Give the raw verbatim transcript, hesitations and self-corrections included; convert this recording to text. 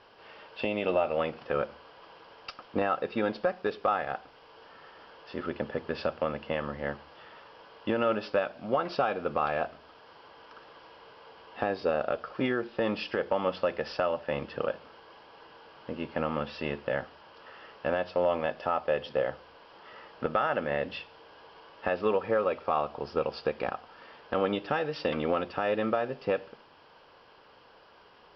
So you need a lot of length to it. Now, if you inspect this biot, see if we can pick this up on the camera here, you'll notice that one side of the biot has a, a clear thin strip, almost like a cellophane to it. I think you can almost see it there. And that's along that top edge there. The bottom edge has little hair-like follicles that'll stick out. And when you tie this in, you want to tie it in by the tip,